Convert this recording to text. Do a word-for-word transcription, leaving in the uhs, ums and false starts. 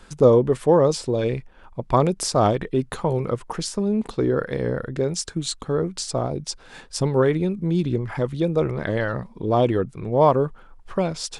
as though before us lay upon its side a cone of crystalline clear air, against whose curved sides some radiant medium, heavier than air, lighter than water, pressed.